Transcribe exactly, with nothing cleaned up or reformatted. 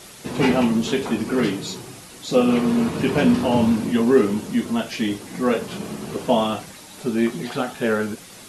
three hundred sixty degrees. So depending on your room, you can actually direct the fire to the exact area